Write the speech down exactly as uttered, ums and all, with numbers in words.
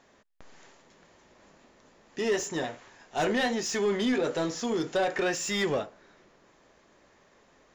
Песня «Армяне всего мира танцуют так красиво».